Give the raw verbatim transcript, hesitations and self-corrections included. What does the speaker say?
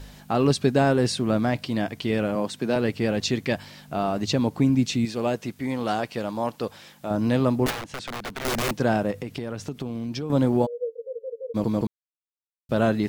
all'ospedale sulla macchina che era ospedale che era circa uh, diciamo quindici isolati più in là, che era morto uh, nell'ambulanza subito prima di entrare e che era stato un giovane uomo come sparargli